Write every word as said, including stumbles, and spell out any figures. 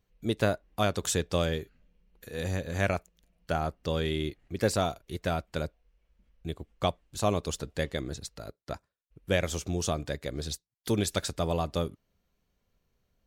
Mitä ajatuksia toi herättää toi, miten sä itse ajattelet niin kuin kap- sanotusten tekemisestä että versus musan tekemisestä? Tunnistatko sä tavallaan toi